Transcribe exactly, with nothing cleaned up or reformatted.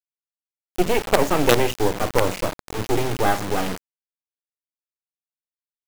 He did quite some damage to a couple of shots, including Glass Blinds.